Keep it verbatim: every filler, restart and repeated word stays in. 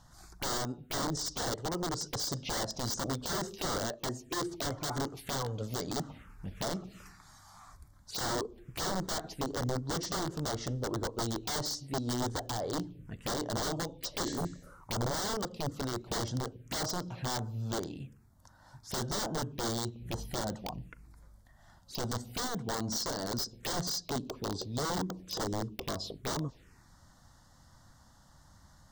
Um, but instead, what I'm going to suggest is that we go through it as if I haven't found V, okay? So, going back to the, uh, the original information that we've got the S, the U, the A, okay, and I want two, I'm now looking for the equation that doesn't have V. So that would be the third one. So the third one says S equals U T plus one